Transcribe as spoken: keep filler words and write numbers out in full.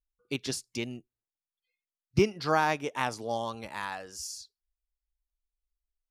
it just didn't didn't drag as long as